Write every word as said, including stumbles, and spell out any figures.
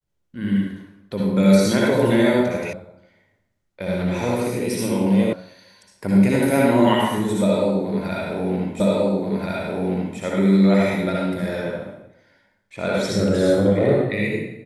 امم طب سمعت اغنيه بتاعت، آه، انا بحاول افتكر اسم الاغنيه. كان بيتكلم فيها ان هو معاه فلوس بقى ومش عارف، يقول رايح البنك، آه، مش عارف ستة. سندوتشات. ايه؟